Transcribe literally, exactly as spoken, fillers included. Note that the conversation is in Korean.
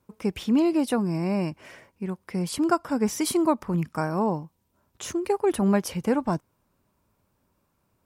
이렇게 비밀 계정에 이렇게 심각하게 쓰신 걸 보니까요. 충격을 정말 제대로 받